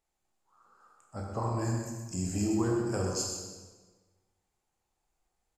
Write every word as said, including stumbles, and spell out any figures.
Actualment hi viuen els